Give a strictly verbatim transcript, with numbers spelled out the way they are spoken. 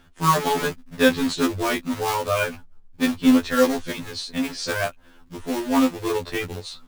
For a moment, Denton stood white and wild-eyed. Then came a terrible faintness, and he sat before one of the little tables.